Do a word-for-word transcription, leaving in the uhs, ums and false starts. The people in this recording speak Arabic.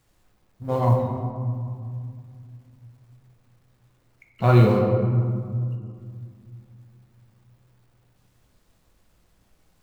اه. ايوه.